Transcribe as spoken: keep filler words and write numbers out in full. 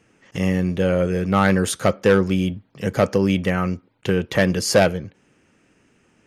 and uh, the Niners cut their lead, uh, cut the lead down to ten to seven.